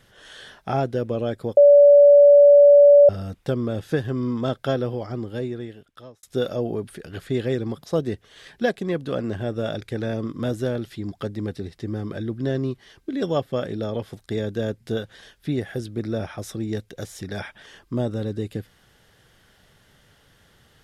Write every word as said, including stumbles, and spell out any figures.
عاد باراك و تم فهم ما قاله عن غير قصد أو في غير مقصده، لكن يبدو أن هذا الكلام ما زال في مقدمة الاهتمام اللبناني، بالإضافة إلى رفض قيادات في حزب الله حصرية السلاح. ماذا لديك؟